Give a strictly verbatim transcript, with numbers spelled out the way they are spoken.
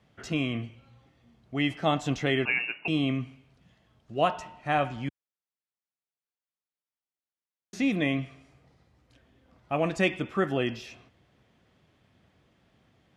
we've concentrated on the theme, what have you? This evening, I want to take the privilege